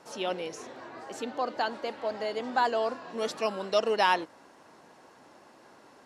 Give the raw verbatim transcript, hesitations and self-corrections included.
Es importante poner en valor nuestro mundo rural.